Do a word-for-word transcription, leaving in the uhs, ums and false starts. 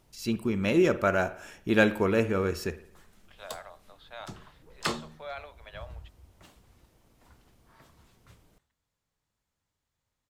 cinco y media para ir al colegio a veces. Claro, o sea, eso fue algo que me llamó mucho.